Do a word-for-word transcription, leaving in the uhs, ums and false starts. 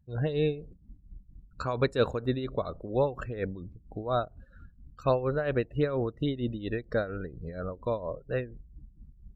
ให้เขาไปเจอคนที่ดีกว่ากูว่าโอเคมึงกูว่าเขาได้ไปเที่ยวที่ดีๆด้วยกันอะไรอย่างเงี้ยแล้วก็ได้